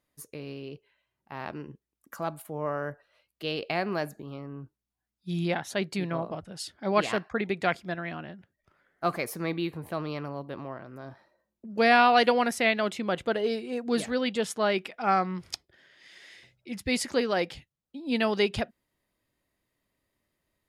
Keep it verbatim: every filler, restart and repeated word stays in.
a um, club for gay and lesbian. Yes, I do people. know about this. I watched yeah. a pretty big documentary on it. Okay, so maybe you can fill me in a little bit more on the... Well, I don't want to say I know too much, but it, it was yeah. really just like, um, it's basically like, you know, they kept